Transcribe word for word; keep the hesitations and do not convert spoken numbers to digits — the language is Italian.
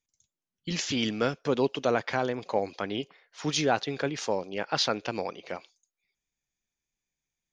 Il film, prodotto dalla Kalem Company, fu girato in California, a Santa Monica.